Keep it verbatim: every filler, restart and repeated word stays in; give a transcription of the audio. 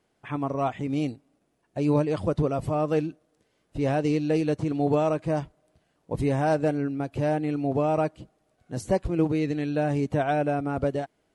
أرحم الراحمين. أيها الإخوة الأفاضل، في هذه الليلة المباركة وفي هذا المكان المبارك نستكمل بإذن الله تعالى ما بدأ